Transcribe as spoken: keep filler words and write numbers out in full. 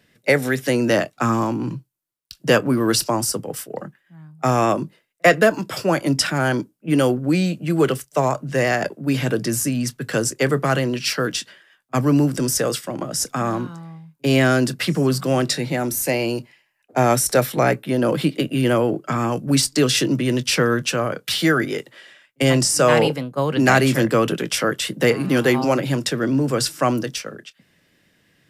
everything that um, that we were responsible for. Wow. Um, at that point in time, you know, we you would have thought that we had a disease because everybody in the church uh, removed themselves from us. Um, wow. And people was going to him saying uh, stuff like, you know, he, you know, uh, we still shouldn't be in the church, uh, period. And like so not even go to not even church. go to the church. They, wow. you know, they wanted him to remove us from the church.